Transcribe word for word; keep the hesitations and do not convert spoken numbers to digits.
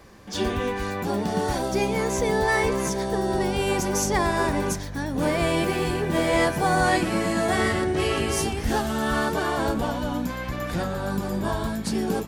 Dancing lights, blazing signs are waiting there for you and me. So come along, come along to a